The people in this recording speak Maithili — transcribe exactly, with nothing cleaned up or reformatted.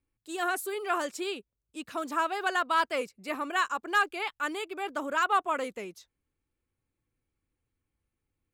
की अहाँ सुनि रहल छी? ई खौंझावयवला बात अछि जे हमरा अपनाकेँ अनेक बेर दोहराबय पड़ैत अछि।